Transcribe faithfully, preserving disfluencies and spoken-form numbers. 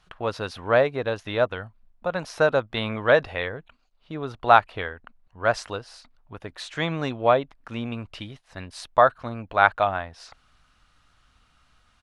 was as ragged as the other, but instead of being red-haired, he was black-haired, restless, with extremely white gleaming teeth and sparkling black eyes.